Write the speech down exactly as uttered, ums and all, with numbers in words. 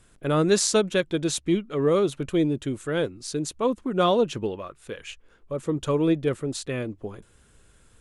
and on this subject a dispute arose between the two friends, since both were knowledgeable about fish, but from totally different standpoints.